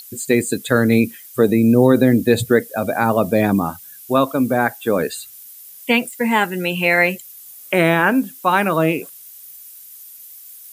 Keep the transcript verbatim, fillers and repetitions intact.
States Attorney for the Northern District of Alabama. Welcome back, Joyce. Thanks for having me, Harry. And finally,